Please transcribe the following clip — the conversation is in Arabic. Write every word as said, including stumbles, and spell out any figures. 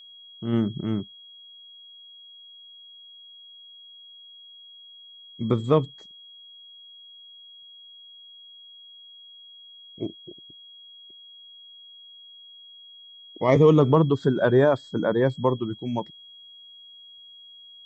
امم امم بالظبط. و- وعايز اقول لك برضو في الارياف، في الارياف برضو بيكون